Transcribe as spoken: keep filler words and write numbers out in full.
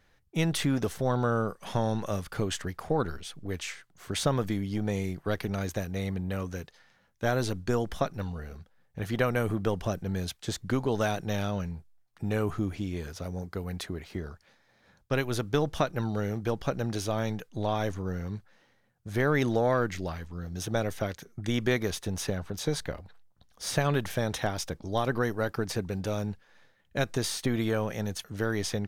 into the former home of Coast Recorders, which for some of you, you may recognize that name and know that that is a Bill Putnam room. And if you don't know who Bill Putnam is, just Google that now and know who he is. I won't go into it here. But it was a Bill Putnam room, Bill Putnam designed live room, very large live room. As a matter of fact, the biggest in San Francisco. Sounded fantastic. A lot of great records had been done at this studio and its various in-